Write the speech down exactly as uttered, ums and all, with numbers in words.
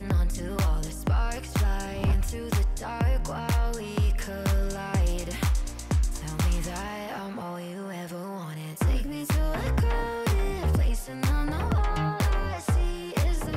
onto all the sparks fly into the dark while we collide. Tell me that I'm all you ever wanted. Take me to a crowded place and I'm the wall I see is the